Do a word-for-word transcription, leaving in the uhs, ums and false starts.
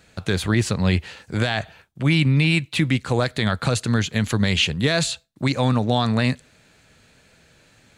this recently, that we need to be collecting our customers' information. Yes, we own a long lane.